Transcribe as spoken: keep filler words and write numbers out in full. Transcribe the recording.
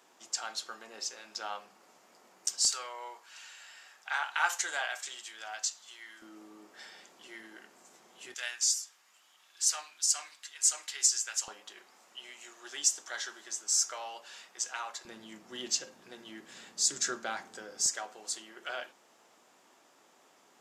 times per minute. And um, so uh, after that, after you do that, you you you then some some in some cases that's all you do. You you release the pressure because the skull is out, and then you re and then you suture back the scalpel. So you uh,